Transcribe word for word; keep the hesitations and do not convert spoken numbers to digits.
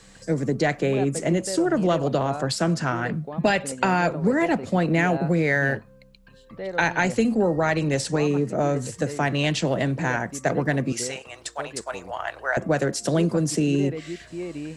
over the decades, and it's sort of leveled off for some time. But uh, we're at a point now where I, I think we're riding this wave of the financial impacts that we're going to be seeing in twenty twenty-one, where whether it's delinquency,